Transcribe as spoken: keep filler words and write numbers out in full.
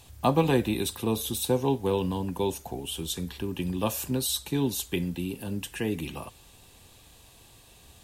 Aberlady is close to several well-known golf courses including Luffness, Kilspindie and Craigieloch.